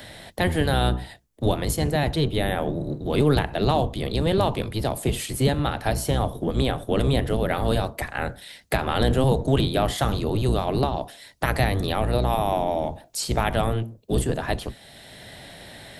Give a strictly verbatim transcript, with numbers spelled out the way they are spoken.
但是呢，我们现在这边呀，我我又懒得烙饼，因为烙饼比较费时间嘛。它先要和面，和了面之后，然后要擀，擀完了之后锅里要上油，又要烙。大概你要是烙七八张，我觉得还挺。